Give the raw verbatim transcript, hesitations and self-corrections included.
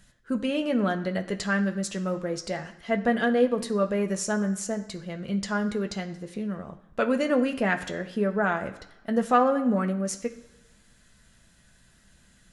who, being in London at the time of Mister Mowbray's death, had been unable to obey the summons sent to him in time to attend the funeral. But within a week after he arrived, and the following morning was fixed